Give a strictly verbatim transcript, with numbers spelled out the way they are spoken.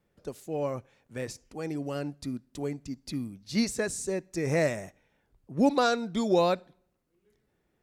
chapter four, verse twenty-one to twenty-two. Jesus said to her, "Woman, do what?